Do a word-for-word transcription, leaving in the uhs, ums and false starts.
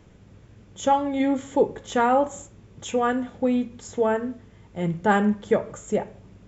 Chong You Fook Charles Chuang Hui Tsuan and Tan Keong Saik